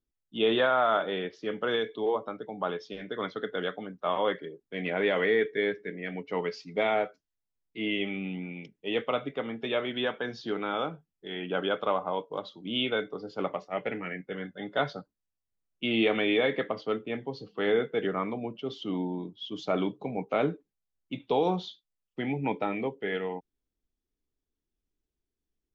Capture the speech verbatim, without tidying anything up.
y ella eh, siempre estuvo bastante convaleciente con eso que te había comentado de que tenía diabetes, tenía mucha obesidad y mm, ella prácticamente ya vivía pensionada, eh, ya había trabajado toda su vida, entonces se la pasaba permanentemente en casa. Y a medida de que pasó el tiempo se fue deteriorando mucho su, su salud como tal y todos fuimos notando, pero